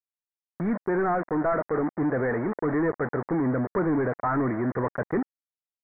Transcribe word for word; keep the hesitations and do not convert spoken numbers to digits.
ஈத் பெருநாள் கொண்டாடப்படும் இந்த வேளையில் ஒளிரப்பட்டிருக்கும் இந்த முப்பது நிமிட காணொளியின் துவக்கத்தில்